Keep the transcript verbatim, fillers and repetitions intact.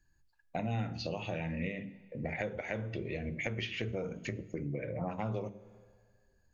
انا بصراحه يعني ايه، بحب بحب يعني ما بحبش فكره فكره ال- انا عايز اروح